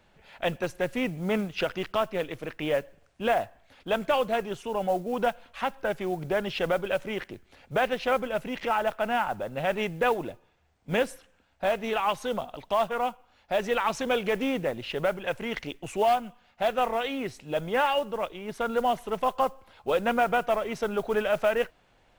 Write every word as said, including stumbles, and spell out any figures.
أن تستفيد من شقيقاتها الإفريقيات؟ لا، لم تعد هذه الصورة موجودة حتى في وجدان الشباب الأفريقي. بات الشباب الأفريقي على قناعة بأن هذه الدولة مصر، هذه العاصمة القاهرة، هذه العاصمة الجديدة للشباب الأفريقي أسوان، هذا الرئيس لم يعد رئيسا لمصر فقط، وإنما بات رئيسا لكل الأفارقة.